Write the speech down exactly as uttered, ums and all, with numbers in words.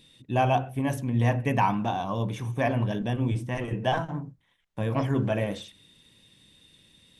لا لا، في ناس من اللي هي بتدعم بقى، هو بيشوفه فعلا غلبان ويستاهل الدعم فيروح له ببلاش.